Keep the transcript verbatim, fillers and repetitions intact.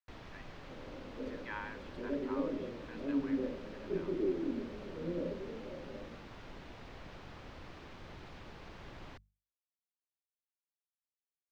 Two guys just out of college. There's no way we're going to know.